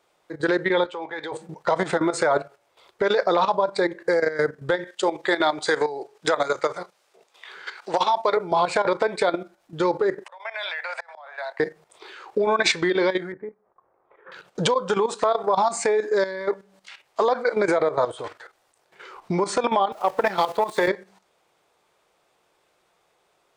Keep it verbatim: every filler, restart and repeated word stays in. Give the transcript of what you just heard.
जलेबी वाला चौक है जो काफ़ी फेमस है आज, पहले इलाहाबाद बैंक चौक के नाम से वो जाना जाता था। वहाँ पर महाशय रतन चंद जो एक प्रोमिनेंट लीडर थे हमारे यहाँ के, उन्होंने शिबिर लगाई हुई थी। जो जुलूस था वहाँ से अलग नज़ारा था उस वक्त। मुसलमान अपने हाथों से